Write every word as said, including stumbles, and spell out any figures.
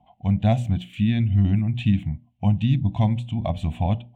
Und das mit vielen Höhen und Tiefen. Und die bekommst du ab sofort